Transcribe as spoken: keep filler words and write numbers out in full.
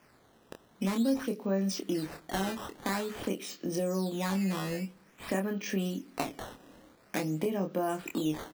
Number sequence is S five six zero one nine seven three X and date of birth is